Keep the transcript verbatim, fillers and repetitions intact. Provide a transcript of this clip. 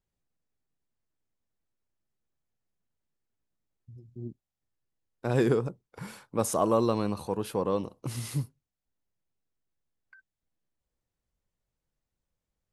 ايوه، بس على الله ما ينخروش ورانا.